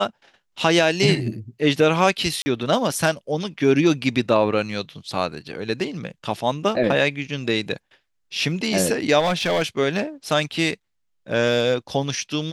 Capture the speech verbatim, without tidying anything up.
hayali ejderha kesiyordun ama sen onu görüyor gibi davranıyordun sadece. Öyle değil mi? Kafanda hayal Evet, gücündeydi. Şimdi ise evet. yavaş yavaş böyle sanki e, konuştuğumuz